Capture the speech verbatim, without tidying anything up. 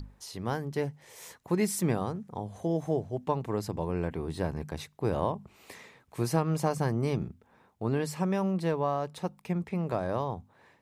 지만 이제 곧 있으면 어, 호호 호빵 불어서 먹을 날이 오지 않을까 싶고요. 구삼사사님, 오늘 삼형제와 첫 캠핑 가요.